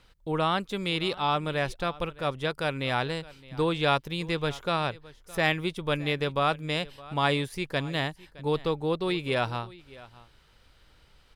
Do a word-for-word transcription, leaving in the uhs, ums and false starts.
उड़ान च मेरी आर्मरैस्टा पर कब्जा करने आह्‌ले दो यात्रियें दे बश्कार सैंडविच बनने दे बाद में मायूसी कन्नै गोतोगोत होई गेआ हा।